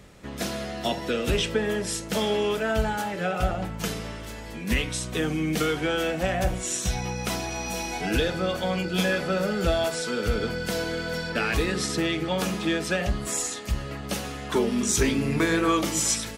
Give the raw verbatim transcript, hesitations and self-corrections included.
Ob du reich bist oder leider, nix im Bügelherz. Live und live lasse, das ist ein Grundgesetz. Komm, sing mit uns.